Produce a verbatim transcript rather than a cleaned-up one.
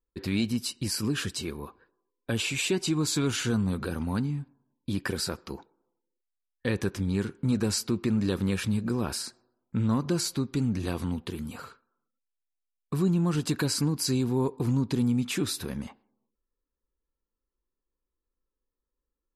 видеть и слышать его, ощущать его совершенную гармонию и красоту. Этот мир недоступен для внешних глаз, но доступен для внутренних. Вы не можете коснуться его внутренними чувствами.